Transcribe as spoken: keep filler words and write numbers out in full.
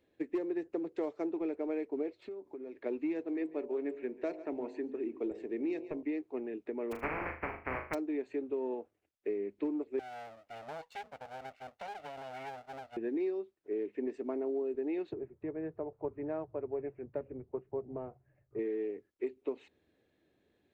Efectivamente estamos trabajando con la Cámara de Comercio, con la Alcaldía también para poder enfrentar, estamos haciendo, y con las seremías también, con el tema de los trabajando y haciendo eh, turnos de noche para poder enfrentar detenidos. Eh, el fin de semana hubo detenidos, efectivamente estamos coordinados para poder enfrentar de mejor forma eh, estos